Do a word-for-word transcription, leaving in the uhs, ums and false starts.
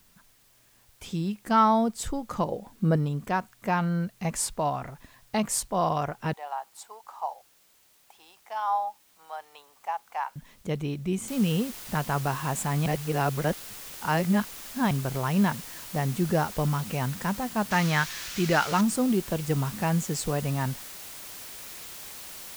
Tikau cukou, meningkatkan ekspor. Ekspor adalah cukou. Tikau meningkatkan. Jadi di sini tata bahasanya elaborate, agak berlainan. Dan juga pemakaian kata-katanya tidak langsung diterjemahkan sesuai dengan